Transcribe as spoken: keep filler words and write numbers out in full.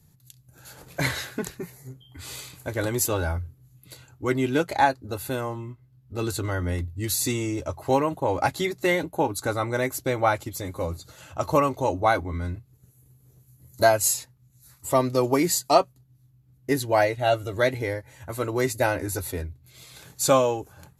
Okay, let me slow down. When you look at the film The Little Mermaid, you see a quote-unquote, I keep saying quotes because I'm going to explain why I keep saying quotes, a quote-unquote white woman that's from the waist up is white, have the red hair, and from the waist down is a fin. So